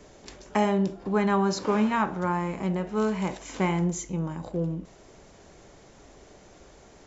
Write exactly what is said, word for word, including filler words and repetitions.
And when I was growing up right I never had fans in my home